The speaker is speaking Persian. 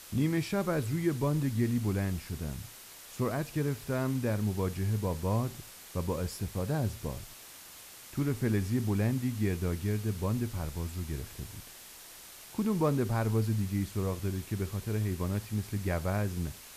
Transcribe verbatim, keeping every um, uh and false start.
نیمه شب از روی باند گلی بلند شدم. سرعت گرفتم در مواجهه با باد و با استفاده از باد. تور فلزی بلندی گرداگرد باند پرواز رو گرفته بود. کدوم باند پرواز دیگه‌ای سراغ دارید که به خاطر حیواناتی مثل گوزن